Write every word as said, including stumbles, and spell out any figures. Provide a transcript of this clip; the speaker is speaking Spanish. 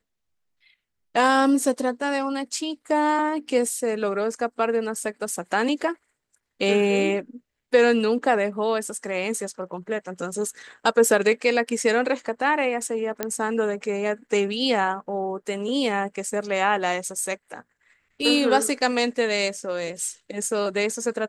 Am, se trata de una chica que se logró escapar de una secta satánica, Ujú. eh, pero nunca dejó esas creencias por completo. Entonces, a pesar de que la quisieron rescatar, ella seguía pensando de que ella debía o tenía que ser leal a esa secta. Y Ujú. básicamente de eso es, eso, de eso se trata.